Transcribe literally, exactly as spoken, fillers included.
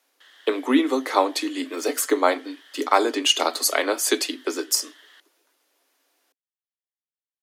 Im Greenville County liegen sechs Gemeinden, die alle den Status einer City besitzen.